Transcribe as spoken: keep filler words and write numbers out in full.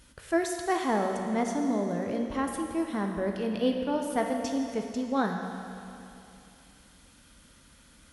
First beheld Messer-Müller in passing through Hamburg in April seventeen fifty-one.